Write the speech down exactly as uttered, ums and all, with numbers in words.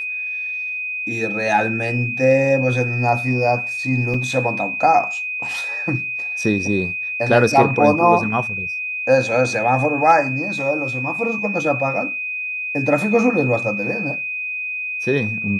Y realmente, pues en una ciudad sin luz se monta un caos. Sí, sí. En Claro, el es que, por campo ejemplo, los no. semáforos. Eso es, semáforos va y ni eso, ¿eh? Los semáforos cuando se apagan, el tráfico suele ir bastante bien, ¿eh? Sí,